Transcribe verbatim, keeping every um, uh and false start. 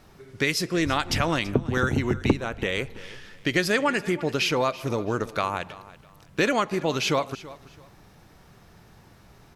basically not telling where he would be that day, because they wanted people to show up for the Word of God. They didn't want people to show up for